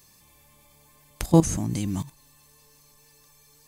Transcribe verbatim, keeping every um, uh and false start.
profondément.